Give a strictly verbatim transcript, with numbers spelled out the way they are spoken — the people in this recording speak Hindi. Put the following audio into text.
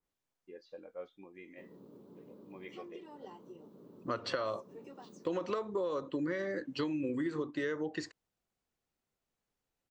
ये अच्छा लगा उस मूवी में, मूवी को देख के। अच्छा, तो मतलब तुम्हें जो मूवीज़ होती है वो किस